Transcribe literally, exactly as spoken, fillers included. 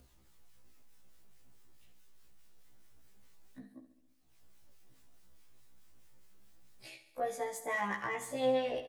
Pues hasta hace